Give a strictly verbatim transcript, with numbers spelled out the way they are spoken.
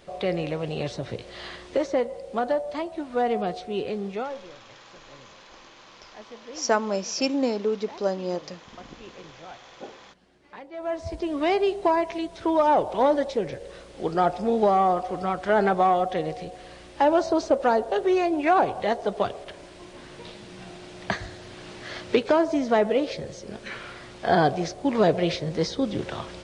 ten, eleven years of age. They said, "Mother, thank you very much. We enjoyed your lecture very much." I said, really? Самые сильные люди планеты. And they were sitting very quietly throughout. All the children would not move out, would not run about, anything. I was so surprised, but we enjoyed. That's the point. Because these vibrations, you know, uh, these cool vibrations, they soothe you down.